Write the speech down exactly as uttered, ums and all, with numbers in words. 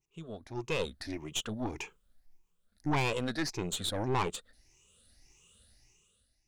He walked all day till he reached a wood, where in the distance he saw a light.